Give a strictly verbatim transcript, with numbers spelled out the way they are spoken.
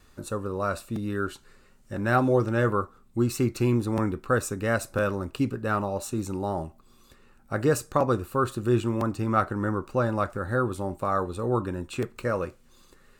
over the last few years. And now more than ever, we see teams wanting to press the gas pedal and keep it down all season long. I guess probably the first Division One team I can remember playing like their hair was on fire was Oregon and Chip Kelly.